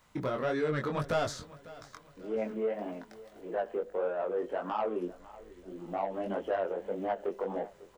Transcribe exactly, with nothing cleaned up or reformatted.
Y para Radio M, ¿cómo estás? Bien, bien. Gracias por haber llamado y, y más o menos ya reseñaste cómo